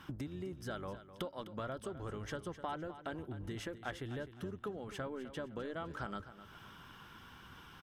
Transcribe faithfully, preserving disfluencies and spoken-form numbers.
दिल्लींत जालो, तो अकबराचो भरवंशाचो पालक आनी उपदेशक आशिल्ल्या तुर्क वंशावळीच्या बैराम खानाक